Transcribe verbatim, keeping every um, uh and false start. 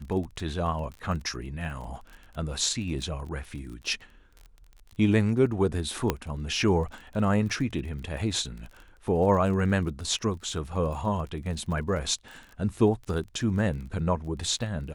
boat is our country now, and the sea is our refuge." He lingered with his foot on the shore, and I entreated him to hasten, for I remembered the strokes of her heart against my breast, and thought that two men could not withstand